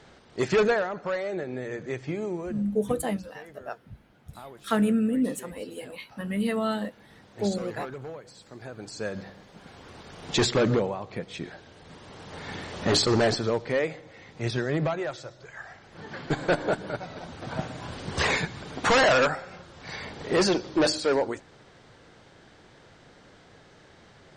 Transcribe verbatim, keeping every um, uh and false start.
If you're there, I'm praying, and if you would. กูเข้าใจมึงแล้วแต่แบบคราวนี้มันไม่เหมือนสมัยเรียนไงมันไม่ใช่ว่ากูแบบ a voice from heaven said, "Just let go, I'll catch you." And so the man says, "Okay, is there anybody else up there?" Prayer isn't necessarily what we